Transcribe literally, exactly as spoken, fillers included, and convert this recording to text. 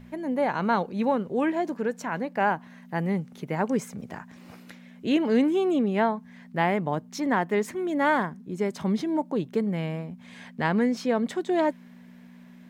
했는데 아마 이번 올해도 그렇지 않을까라는 기대하고 있습니다. 임은희 님이요. 나의 멋진 아들 승민아, 이제 점심 먹고 있겠네. 남은 시험 초조해